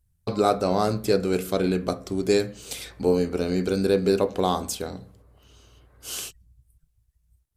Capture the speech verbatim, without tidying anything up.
là davanti a dover fare le battute, boh, mi, pre- mi prenderebbe troppo l'ansia.